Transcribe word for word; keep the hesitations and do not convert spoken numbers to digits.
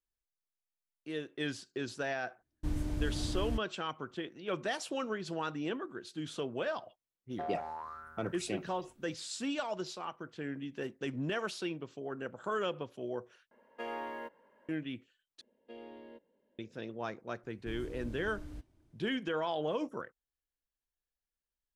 is, is, is that there's so much opportunity. You know, that's one reason why the immigrants do so well here. Yeah, one hundred percent. It's because they see all this opportunity that they've never seen before, never heard of before. Opportunity to anything like like they do, and they're, dude, they're all over it.